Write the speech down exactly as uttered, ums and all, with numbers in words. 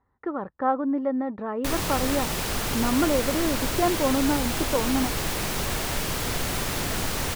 ക്ക് വർക്കാകുന്നില്ലെന്ന് ഡ്രൈവർ പറയാ. നമ്മൾ എവിടെയോ ഇടിക്കാൻ പോണെന്നാ എനിക്ക് തോന്നണേ.